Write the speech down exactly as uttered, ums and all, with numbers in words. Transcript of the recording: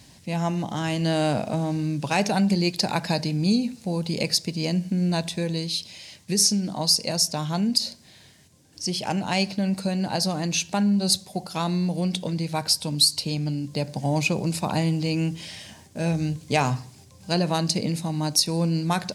Wir haben eine ähm, breit angelegte Akademie, wo die Expedienten natürlich Wissen aus erster Hand sich aneignen können. Also ein spannendes Programm rund um die Wachstumsthemen der Branche und vor allen Dingen ähm, ja, relevante Informationen, Markt